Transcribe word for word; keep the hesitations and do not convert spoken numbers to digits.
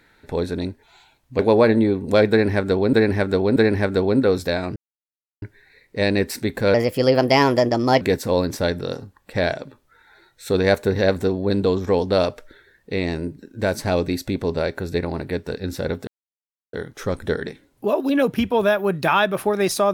poisoning. But well, why didn't you? Why didn't have the window? Didn't have the window? Didn't have the windows down? And it's because if you leave them down, then the mud gets all inside the cab. So they have to have the windows rolled up, and that's how these people die, because they don't want to get the inside of their, their truck dirty. Well, we know people that would die before they saw